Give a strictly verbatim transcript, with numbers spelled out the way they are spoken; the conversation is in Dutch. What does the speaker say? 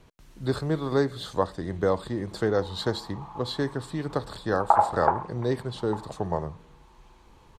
De gemiddelde levensverwachting in België in tweeduizend zestien was circa vierentachtig jaar voor vrouwen en negenenzeventig voor mannen.